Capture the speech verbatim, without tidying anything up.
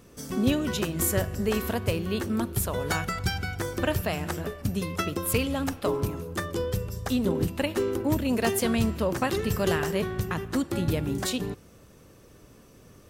New Jeans dei fratelli Mazzola. Prefer di Pezzella Antonio. Inoltre un ringraziamento particolare a tutti gli amici